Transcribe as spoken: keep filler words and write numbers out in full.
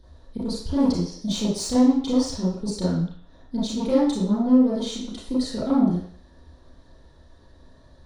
It was plated, and she had studied just how it was done, and she began to wonder whether she could fix her own there.